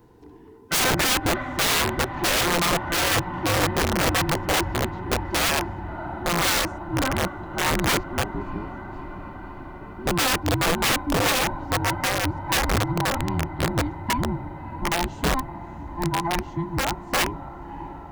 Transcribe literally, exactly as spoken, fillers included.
I should not say